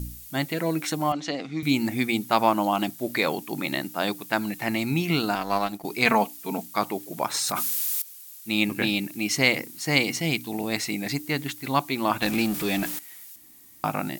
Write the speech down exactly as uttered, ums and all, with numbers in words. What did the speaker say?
Mä en tiedä, oliko se vaan se hyvin, hyvin tavanomainen pukeutuminen tai joku tämmöinen, että hän ei millään lailla niin kuin erottunut katukuvassa. Niin, okay. niin, niin se, se, se ei tullut esiin. Ja sitten tietysti Lapinlahden lintujen